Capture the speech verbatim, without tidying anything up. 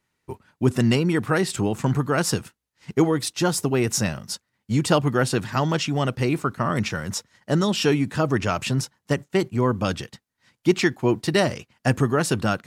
with the Name Your Price tool from Progressive. It works just the way it sounds. You tell Progressive how much you want to pay for car insurance, and they'll show you coverage options that fit your budget. Get your quote today at Progressive dot